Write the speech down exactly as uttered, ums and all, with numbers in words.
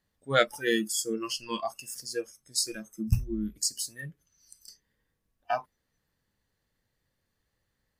Ouais, après, que ce soit l'enchaînement arc et freezer, que c'est l'arc-bout euh, exceptionnel. Ah,